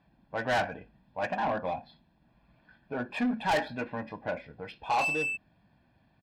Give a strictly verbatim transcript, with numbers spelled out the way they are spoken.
by gravity, like an hourglass. There are two types of differential pressure. There's positive